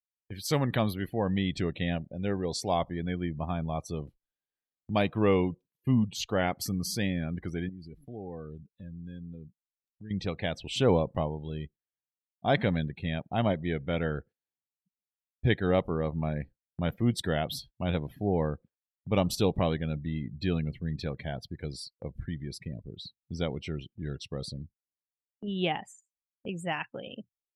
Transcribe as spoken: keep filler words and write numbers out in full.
if someone comes before me to a camp and they're real sloppy and they leave behind lots of micro food scraps in the sand because they didn't use a floor, and then the ringtail cats will show up probably. I come into camp, I might be a better picker-upper of my, my food scraps, might have a floor, but I'm still probably going to be dealing with ringtail cats because of previous campers. Is that what you're you're expressing? Yes, exactly.